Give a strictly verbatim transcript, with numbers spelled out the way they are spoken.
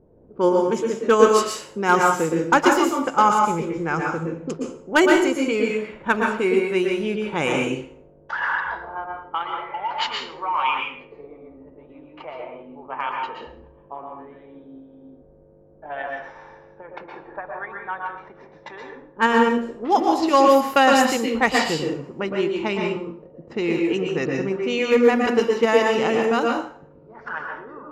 for Mister George Nelson. I just wanted to ask you, Mister Nelson, when did you come to the U K? Uh, I actually arrived in the U K, Wolverhampton, on the uh, thirteenth of February nineteen sixty-two. And what was your first impression when you came to England? I mean, do you remember the journey over?